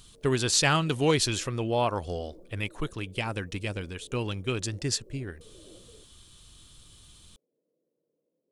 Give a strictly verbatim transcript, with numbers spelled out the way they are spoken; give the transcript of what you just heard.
There was a sound of voices from the waterhole, and they quickly gathered together their stolen goods and disappeared.